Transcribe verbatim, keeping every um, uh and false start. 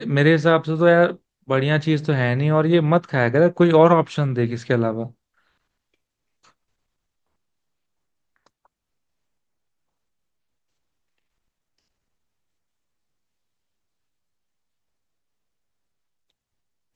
मेरे हिसाब से तो यार बढ़िया चीज तो है नहीं, और ये मत खाया कर, कोई और ऑप्शन देख इसके अलावा।